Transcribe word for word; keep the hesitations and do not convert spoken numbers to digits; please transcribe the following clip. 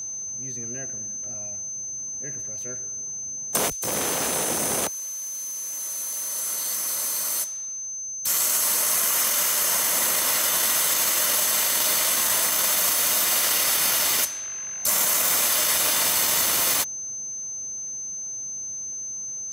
I'm using an air, com uh, air compressor.